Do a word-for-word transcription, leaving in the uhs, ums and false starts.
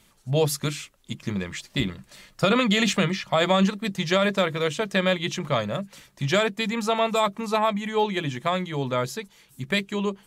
Bozkır iklimi demiştik değil mi? Tarımın gelişmemiş. Hayvancılık ve ticaret arkadaşlar temel geçim kaynağı. Ticaret dediğim zaman da aklınıza ha bir yol gelecek. Hangi yol dersek? İpek yolu.